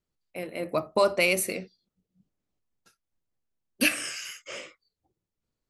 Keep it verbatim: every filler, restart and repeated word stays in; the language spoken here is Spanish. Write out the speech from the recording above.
El, el guapote ese.